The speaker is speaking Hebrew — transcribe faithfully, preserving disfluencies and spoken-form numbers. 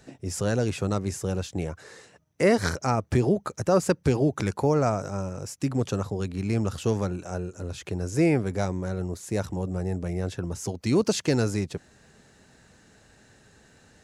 ישראל הראשונה וישראל השנייה. איך הפירוק, אתה עושה פירוק לכל הסטיגמות שאנחנו רגילים לחשוב על, על, על אשכנזים, וגם היה לנו שיח מאוד מעניין בעניין של מסורתיות אשכנזית.